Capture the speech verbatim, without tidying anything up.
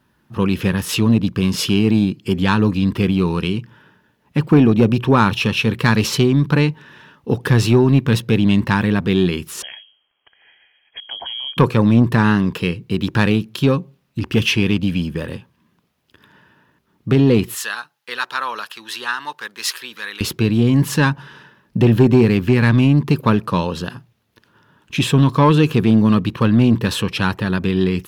proliferazione di pensieri e dialoghi interiori, è quello di abituarci a cercare sempre occasioni per sperimentare la bellezza, che aumenta anche, e di parecchio, il piacere di vivere. Bellezza è la parola che usiamo per descrivere l'esperienza del vedere veramente qualcosa. Ci sono cose che vengono abitualmente associate alla bellezza,